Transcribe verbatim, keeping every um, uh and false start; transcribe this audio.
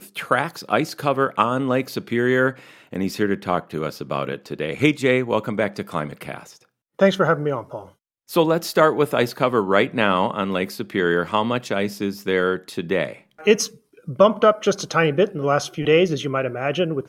tracks ice cover on Lake Superior, and he's here to talk to us about it today. Hey, Jay, welcome back to ClimateCast. Thanks for having me on, Paul. So let's start with ice cover right now on Lake Superior. How much ice is there today? It's bumped up just a tiny bit in the last few days, as you might imagine, with